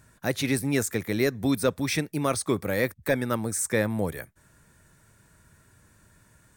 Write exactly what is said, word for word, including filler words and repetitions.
А через несколько лет будет запущен и морской проект «Каменномысское море».